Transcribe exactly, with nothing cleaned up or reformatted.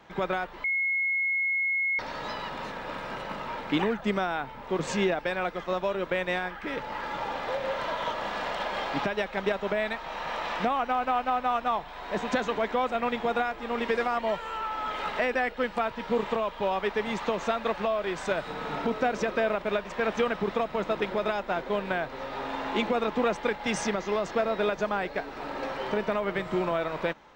inquadrati. In ultima corsia, bene la Costa d'Avorio, bene anche l'Italia, ha cambiato bene. No, no, no, no, no, no, è successo qualcosa, non inquadrati, non li vedevamo. Ed ecco infatti purtroppo avete visto Sandro Floris buttarsi a terra per la disperazione, purtroppo è stata inquadrata con inquadratura strettissima sulla squadra della Giamaica. trentanove ventuno erano tempi.